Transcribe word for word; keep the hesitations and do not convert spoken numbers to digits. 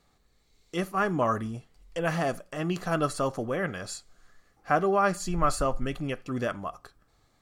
if I'm Marty and I have any kind of self-awareness, how do I see myself making it through that muck?